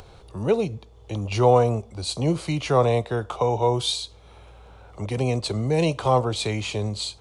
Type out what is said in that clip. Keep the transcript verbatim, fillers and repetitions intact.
I'm really enjoying this new feature on Anchor, co-hosts. I'm getting into many conversations